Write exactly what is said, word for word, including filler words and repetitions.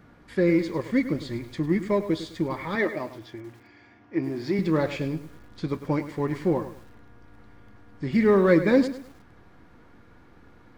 phase, or frequency to refocus to a higher altitude in the Z direction to the point forty-four. The heater array then